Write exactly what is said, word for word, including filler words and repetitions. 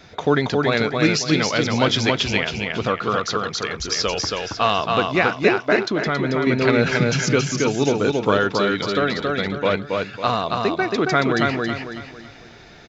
according to plan, at least, you know, as much as it can with our current circumstances. So, uh, but yeah, yeah, back to a time, I know we kind of discussed this a little bit prior to starting everything, but think back to a time where you